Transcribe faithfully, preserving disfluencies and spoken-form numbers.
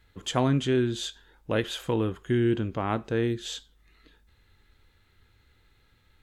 of challenges. Life's full of good and bad days.